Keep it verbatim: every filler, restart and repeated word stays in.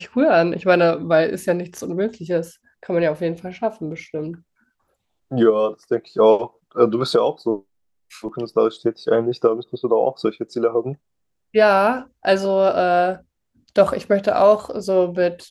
cool an. Ich meine, weil ist ja nichts Unmögliches. Kann man ja auf jeden Fall schaffen, bestimmt. Ja, das denke ich auch. Äh, Du bist ja auch so, so künstlerisch tätig eigentlich, da müsstest du doch auch solche Ziele haben. Ja, also äh, doch, ich möchte auch so mit